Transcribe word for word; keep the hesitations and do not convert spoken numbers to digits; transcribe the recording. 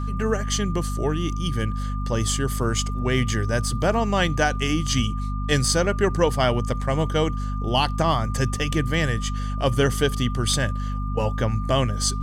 direction before you even place your first wager. That's bet online dot a g, and set up your profile with the promo code LOCKEDON to take advantage of their fifty percent welcome bonus.